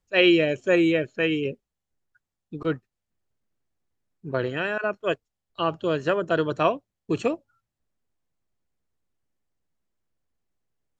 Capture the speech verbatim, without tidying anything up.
सही है, सही है, सही है। गुड। बढ़िया यार, आप तो अच्छा, आप तो अच्छा बता रहे हो, बताओ। पूछो।